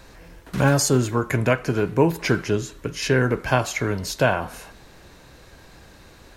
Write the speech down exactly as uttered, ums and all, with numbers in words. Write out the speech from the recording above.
Masses were conducted at both churches but shared a pastor and staff.